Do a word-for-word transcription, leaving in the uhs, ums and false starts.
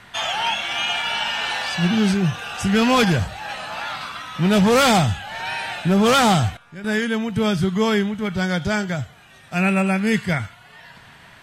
Simba moja. Mna furaha? Mna furaha? Yana yule mtu wa Sugoi, mtu wa Tanga Tanga analalamika